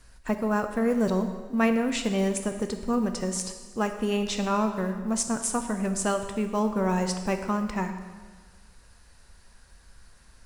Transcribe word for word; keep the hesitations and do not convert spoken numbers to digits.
I go out very little. My notion is that the diplomatist, like the ancient augur, must not suffer himself to be vulgarized by contact.